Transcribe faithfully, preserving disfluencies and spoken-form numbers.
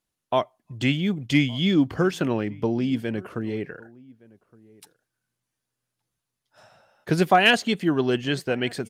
Are, do you do you personally believe in a creator? Because if I ask you if you're religious, that makes it